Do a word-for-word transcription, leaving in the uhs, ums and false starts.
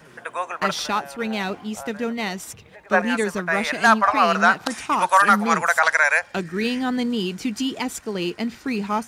As shots ring out east of Donetsk, the leaders of Russia and Ukraine met for talks in Minsk, agreeing on the need to de-escalate and free hostages.